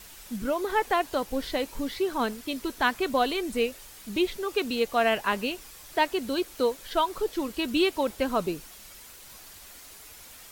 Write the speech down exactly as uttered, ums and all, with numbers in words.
ব্রহ্মা তার তপস্যায় খুশি হন কিন্তু তাঁকে বলেন যে বিষ্ণুকে বিয়ে করার আগে তাকে দৈত্য শঙ্খচূড়কে বিয়ে করতে হবে।